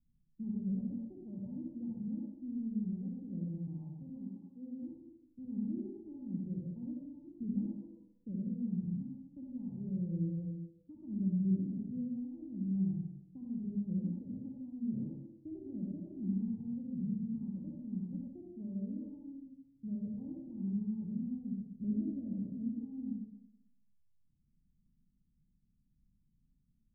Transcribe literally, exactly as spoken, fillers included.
mà chị là thích cái bộ áo dài nhất mà nó rất đồ ngọt cái màu sắc luôn á, nhưng mà biết sao mà chị áo nó hát gì đó kiểu như là họ hát không lại lời, hát là dần dĩ này kia nó hơi nhẹ nhàng, xong rồi chị thấy hát chị nó không hay nữa. Chứ cái thời trước á hả anh Vương Hải Nam xài cái đất nhạc đất sức với với ớt đào na cũng hay, đến bây giờ cũng thấy hay.